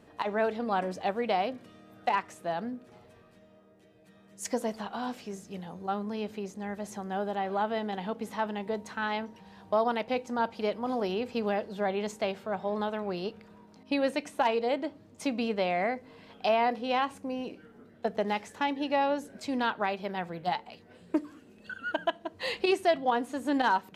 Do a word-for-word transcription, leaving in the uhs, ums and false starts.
I wrote him letters every day, faxed them. It's because I thought, oh, if he's, you know, lonely, if he's nervous, he'll know that I love him and I hope he's having a good time. Well, when I picked him up, he didn't want to leave. He was ready to stay for a whole nother week. He was excited to be there, and he asked me that the next time he goes to not write him every day. He said once is enough.